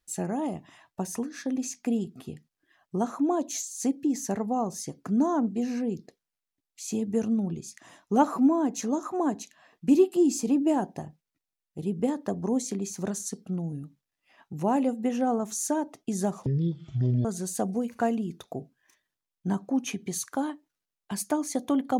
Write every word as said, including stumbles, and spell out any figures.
сарая послышались крики. Лохмач с цепи сорвался, к нам бежит. Все обернулись. «Лохмач, Лохмач, берегись, ребята!» Ребята бросились в рассыпную. Валя вбежала в сад и захлопнула за собой калитку. На куче песка остался только